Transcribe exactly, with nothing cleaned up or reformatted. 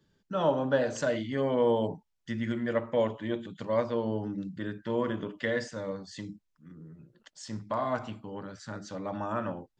No, vabbè, sai, io ti dico il mio rapporto. Io ho trovato un direttore d'orchestra sim- mh, simpatico, nel senso alla mano,